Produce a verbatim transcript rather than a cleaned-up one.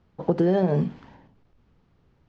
거든.